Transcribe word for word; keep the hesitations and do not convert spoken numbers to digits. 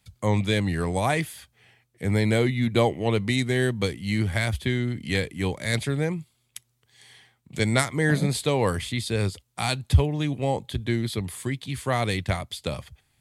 on them your life, and they know you don't want to be there, but you have to, yet you'll answer them. Then Nightmares in Store, she says, I'd totally want to do some Freaky Friday type stuff.